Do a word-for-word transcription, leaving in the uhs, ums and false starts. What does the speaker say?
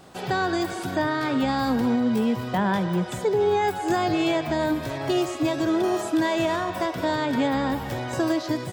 Стала стая, улетает вслед за летом, песня грустная такая, слышится.